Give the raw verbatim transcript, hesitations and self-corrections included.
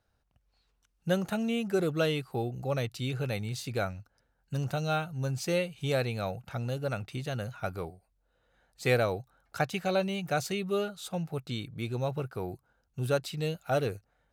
नोंथांनि गोरोबलायैखौ गनायथि होनायनि सिगां, नोंथाङा मोनसे हियारिंआव थांनो गोनांथि जानो हागौ, जेराव खाथिखालानि गासैबो सम्फथि बिगोमाफोरखौ नुजाथिनो आरो